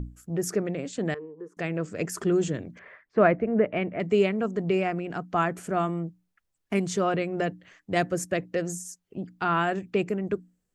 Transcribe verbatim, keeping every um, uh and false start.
discrimination and this kind of exclusion. So I think the end, at the end of the day, I mean, apart from ensuring that their perspectives are taken into